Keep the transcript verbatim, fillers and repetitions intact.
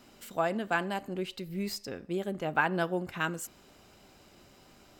Freunde wanderten durch die Wüste. Während der Wanderung kam es